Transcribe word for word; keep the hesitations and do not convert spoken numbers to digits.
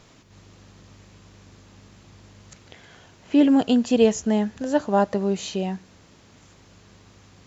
фильмы интересные захватывающие